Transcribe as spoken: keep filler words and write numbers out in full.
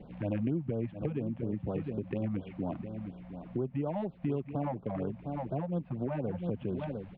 and a new base put in to replace the damaged one. With the all-steel cattle guard, elements of weather such as